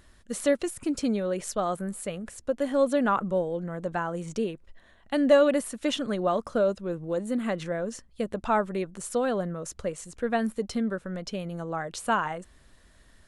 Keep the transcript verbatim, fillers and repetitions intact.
The surface continually swells and sinks, but the hills are not bold, nor the valleys deep. And though it is sufficiently well clothed with woods and hedgerows, yet the poverty of the soil in most places prevents the timber from attaining a large size.